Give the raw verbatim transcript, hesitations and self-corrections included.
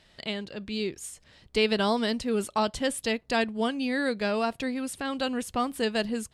and abuse. David Almond, who was autistic, died one year ago after he was found unresponsive at his